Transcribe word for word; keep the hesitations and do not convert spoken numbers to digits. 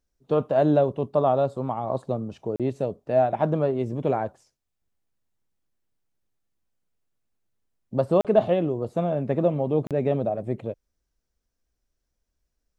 وتقعد تقلق وتقعد تطلع عليها سمعه اصلا مش كويسه وبتاع لحد ما يثبتوا العكس. بس هو كده حلو، بس انا انت كده الموضوع كده جامد على فكره.